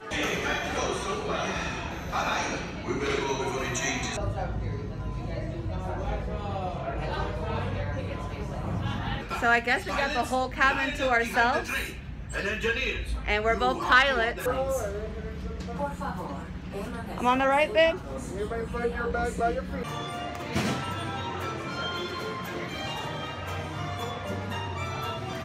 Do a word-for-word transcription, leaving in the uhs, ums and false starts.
So I guess we got the whole cabin to ourselves, and we're both pilots. I'm on the right, babe? Everybody find your bag by your feet.